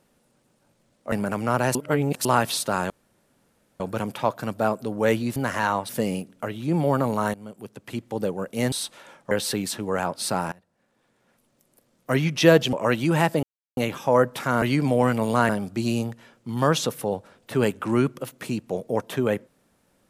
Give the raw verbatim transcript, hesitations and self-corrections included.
I'm not asking lifestyle, but I'm talking about the way you in the house think. Are you more in alignment with the people that were in or Pharisees who were outside? Are you judging? Are you having a hard time? Are you more in alignment being merciful to a group of people or to a